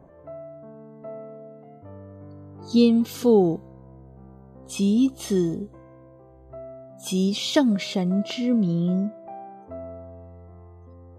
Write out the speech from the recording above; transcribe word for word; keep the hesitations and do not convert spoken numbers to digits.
因父及子及圣神之名，